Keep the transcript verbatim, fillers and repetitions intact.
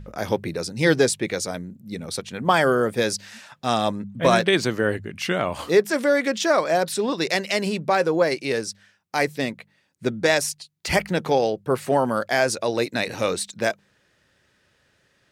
I hope he doesn't hear this because I'm, you know, such an admirer of his. Um, but and it is a very good show. It's a very good show. Absolutely. And and he, by the way, is, I think, the best technical performer as a late night host that